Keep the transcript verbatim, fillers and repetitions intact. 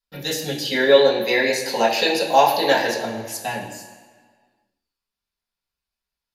this material in various collections, often at his own expense.